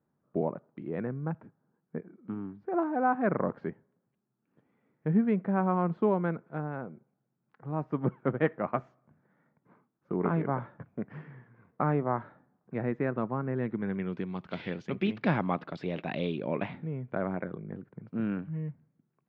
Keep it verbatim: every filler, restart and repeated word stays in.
puolet pienemmät. Mm. Siellä elää herroksi. Ja Hyvinkäähän on Suomen äh, Las Vegas. Suurin Aivan. Aivan. Ja hei, sieltä on vaan neljänkymmenen minuutin matka Helsinkiin. No pitkähän matka sieltä ei ole. Niin, tai vähän reilu neljäkymmentä minuuttia. Mm. Mm.